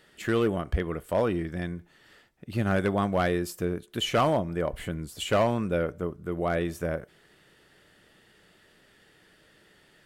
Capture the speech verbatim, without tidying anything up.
truly want people to follow you, then, you know, the one way is to, to show them the options, to show them the, the, the ways that